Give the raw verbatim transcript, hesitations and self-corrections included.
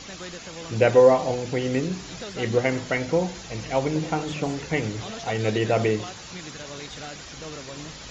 Deborah Ong Hui Min, Abraham Franco, and Alvin Tan Cheong Kheng are in the database.